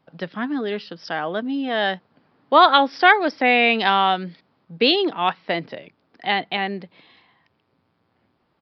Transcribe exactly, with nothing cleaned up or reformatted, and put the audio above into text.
Define my leadership style. Let me, uh, well, I'll start with saying um, being authentic. And, and